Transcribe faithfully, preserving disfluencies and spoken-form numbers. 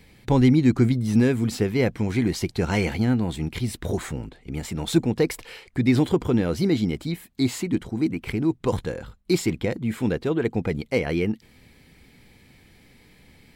La pandémie de covid dix-neuf, vous le savez, a plongé le secteur aérien dans une crise profonde. Eh bien, c'est dans ce contexte que des entrepreneurs imaginatifs essaient de trouver des créneaux porteurs. Et c'est le cas du fondateur de la compagnie aérienne